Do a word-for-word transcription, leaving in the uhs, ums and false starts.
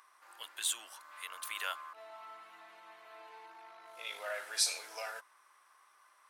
und Besuch hin und wieder. Anywhere I've recently learned